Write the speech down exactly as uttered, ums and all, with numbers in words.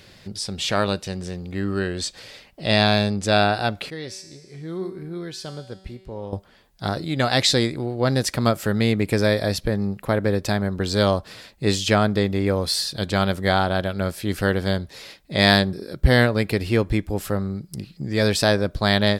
some charlatans and gurus. And uh, I'm curious, who who are some of the people, uh, you know, actually one that's come up for me because I, I spend quite a bit of time in Brazil is John de Dios, a John of God. I don't know if you've heard of him, and apparently could heal people from the other side of the planet.